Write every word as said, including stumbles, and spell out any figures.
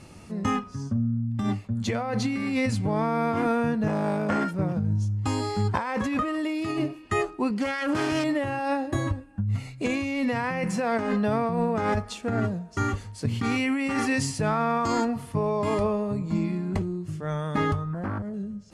Georgie is one of us. I do believe we're going up. In nights I know I trust. So here is a song for you from us.